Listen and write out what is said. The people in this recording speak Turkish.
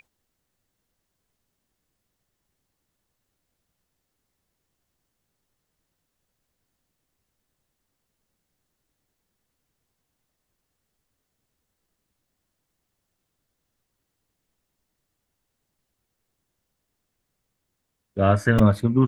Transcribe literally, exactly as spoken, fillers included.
Galatasaray maçında